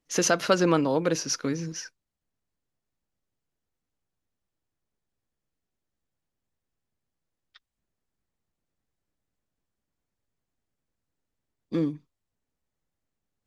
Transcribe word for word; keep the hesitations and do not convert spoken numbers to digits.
Você sabe fazer manobra, essas coisas? Hum.